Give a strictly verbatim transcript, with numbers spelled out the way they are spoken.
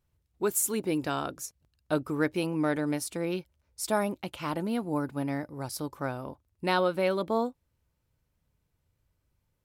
with Sleeping Dogs, a gripping murder mystery starring Academy Award winner Russell Crowe. Now available